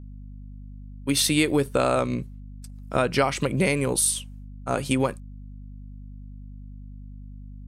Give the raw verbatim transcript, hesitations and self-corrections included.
We see it with um, uh, Josh McDaniels. Uh, he went